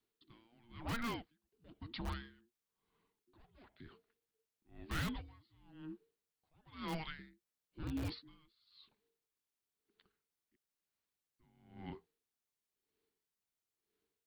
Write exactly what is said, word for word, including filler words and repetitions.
right off the train. Come on there. Vandalism, criminality, homelessness. Uh,